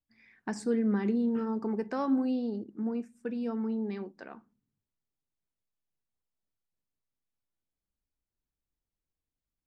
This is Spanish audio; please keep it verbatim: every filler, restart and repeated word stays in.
azul marino, como que todo muy, muy frío, muy neutro.